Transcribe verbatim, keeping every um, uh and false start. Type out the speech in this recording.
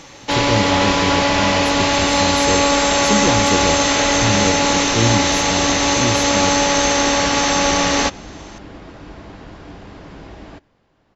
특별한 말들을 simple answers are kind of famous